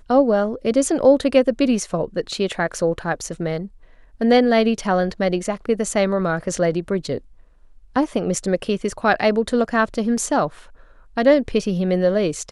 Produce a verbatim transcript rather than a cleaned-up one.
Oh well, it isn't altogether Biddy's fault that she attracts all types of men. And then Lady Tallant made exactly the same remark as Lady Bridget. I think Mister Macheath is quite able to look after himself. I don't pity him in the least.